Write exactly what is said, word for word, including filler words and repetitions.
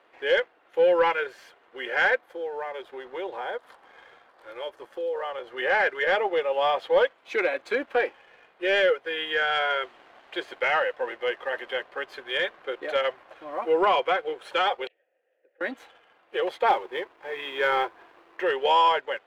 Yep, four runners we had, four runners we will have. And of the four runners we had, we had a winner last week. Should have had two, Pete. Yeah, the uh, just the barrier probably beat Crackerjack Prince in the end. But yep. um, All right. we'll roll back. We'll start with the Prince. Yeah, we'll start with him. He uh, drew wide, went